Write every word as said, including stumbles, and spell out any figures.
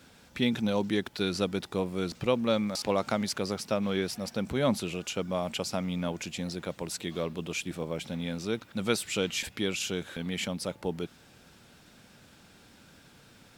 Piękny obiekt zabytkowy. Problem z Polakami z Kazachstanu jest następujący, że trzeba czasami nauczyć języka polskiego albo doszlifować ten język, wesprzeć w pierwszych miesiącach pobytu